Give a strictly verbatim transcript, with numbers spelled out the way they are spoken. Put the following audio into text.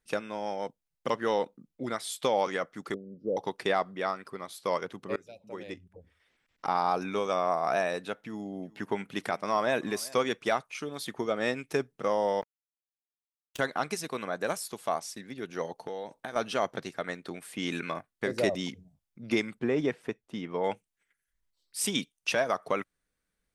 che hanno proprio una storia più che un gioco che abbia anche una storia. Tu proprio vuoi dei- Esattamente. Allora è già più, più complicata. No, a me le storie piacciono sicuramente, però cioè, anche secondo me The Last of Us, il videogioco, era già praticamente un film, perché Esatto. di gameplay effettivo, sì, c'era qualcosa